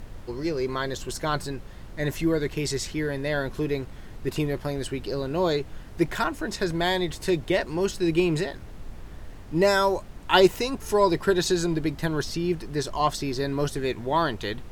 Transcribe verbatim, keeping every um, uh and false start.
really, minus Wisconsin and a few other cases here and there, including the team they're playing this week, Illinois, the conference has managed to get most of the games in. Now, I think for all the criticism the Big Ten received this offseason, most of it warranted,